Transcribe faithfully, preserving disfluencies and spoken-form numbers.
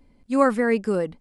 You are very good.